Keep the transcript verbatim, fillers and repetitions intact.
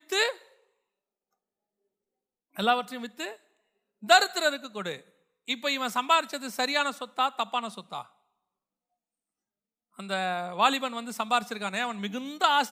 With எல்லாவற்றையும் with தரித்திரருக்கு கொடு. இப்போ இவன் சம்பாரிச்சது சரியான சொத்தா தப்பான சொத்தா? அந்த வாலிபன் வந்து சம்பாரிச்சிருக்கானே, அவன் மிகுந்த ஆஸ்தி